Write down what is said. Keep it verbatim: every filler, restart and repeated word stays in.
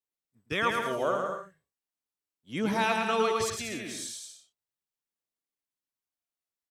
Therefore, you have no excuse.